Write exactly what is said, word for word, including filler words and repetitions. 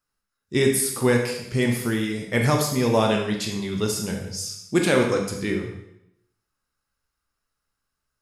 It's quick, pain-free, and helps me a lot in reaching new listeners, which I would like to do.